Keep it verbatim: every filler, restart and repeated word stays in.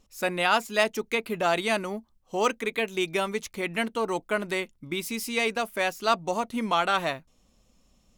ਸੰਨਿਆਸ ਲੈ ਚੁੱਕੇ ਖਿਡਾਰੀਆਂ ਨੂੰ ਹੋਰ ਕ੍ਰਿਕਟ ਲੀਗਾਂ ਵਿੱਚ ਖੇਡਣ ਤੋਂ ਰੋਕਣ ਦੇ ਬੀ ਸੀ ਸੀ ਆਈ ਦਾ ਫੈਸਲਾ ਬਹੁਤ ਹੀ ਮਾੜਾ ਹੈ।